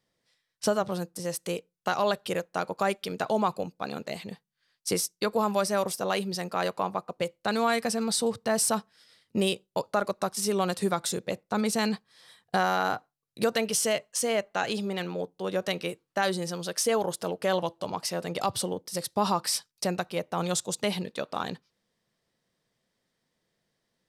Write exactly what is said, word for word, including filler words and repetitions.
sataprosenttisesti tai allekirjoittaako kaikki, mitä oma kumppani on tehnyt. Siis jokuhan voi seurustella ihmisen kanssa, joka on vaikka pettänyt aikaisemmassa suhteessa, niin tarkoittaako se silloin, että hyväksyy pettämisen? Öö, jotenkin se, se, että ihminen muuttuu jotenkin täysin semmoiseksi seurustelukelvottomaksi ja jotenkin absoluuttiseksi pahaksi sen takia, että on joskus tehnyt jotain.